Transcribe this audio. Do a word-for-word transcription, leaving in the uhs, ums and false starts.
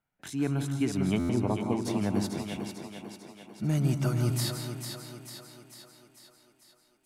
Příjemnosti změní v rostoucí nebezpečí. Není to nic.